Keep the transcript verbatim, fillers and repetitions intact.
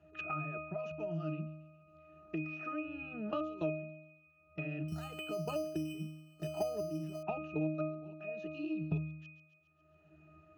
I have crossbow hunting, extreme muzzleloading, and practical bow fishing, and all of these are also available as ebooks.